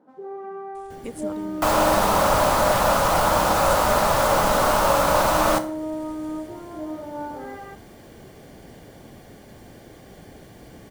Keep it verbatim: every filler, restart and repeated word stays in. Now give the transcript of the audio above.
It's not in